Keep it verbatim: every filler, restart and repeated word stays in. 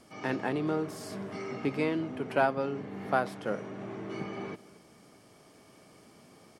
and animals began to travel faster.